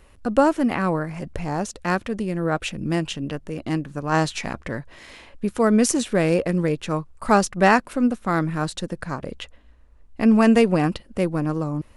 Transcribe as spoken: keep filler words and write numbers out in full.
Above an hour had passed after the interruption mentioned at the end of the last chapter, before Missus Ray and Rachel crossed back from the farmhouse to the cottage, and when they went, they went alone.